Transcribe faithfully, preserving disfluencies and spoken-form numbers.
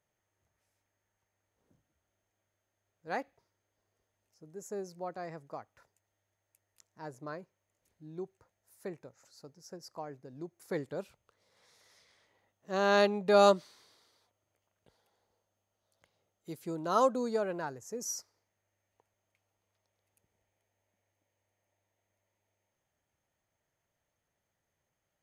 right. So, this is what I have got as my loop filter. So, this is called the loop filter, and uh, if you now do your analysis,